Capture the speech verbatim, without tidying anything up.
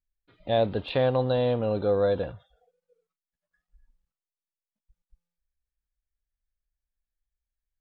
Add the channel name, and it'll go right in.